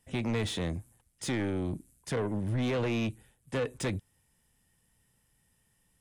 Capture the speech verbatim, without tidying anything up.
recognition to to really to, to